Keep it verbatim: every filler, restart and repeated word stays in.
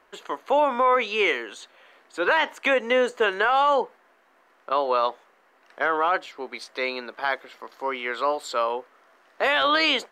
for four more years. So that's good news to know. Oh well. Aaron Rodgers will be staying in the Packers for four years also. At least